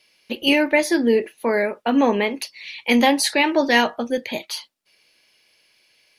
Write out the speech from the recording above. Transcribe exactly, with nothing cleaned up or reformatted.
Irresolute for a moment, and then scrambled out of the pit.